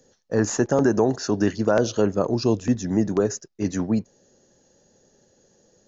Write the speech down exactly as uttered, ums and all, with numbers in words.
Elle s'étendait donc sur des rivages relevant aujourd'hui du Midwest et du Wheat.